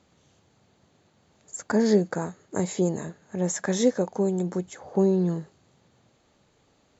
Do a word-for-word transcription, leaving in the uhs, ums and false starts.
скажи ка афина расскажи какую нибудь хуйню